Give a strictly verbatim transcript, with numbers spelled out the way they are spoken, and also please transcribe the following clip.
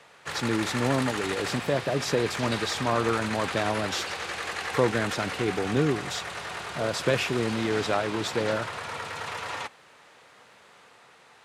News normally is. In fact, I'd say it's one of the smarter and more balanced programs on cable news, uh, especially in the years I was there.